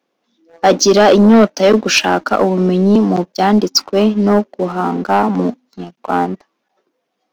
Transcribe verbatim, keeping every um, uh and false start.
agira inyota yo gushaka ubumenyi mu byanditswe no guhanga mu Kinyarwanda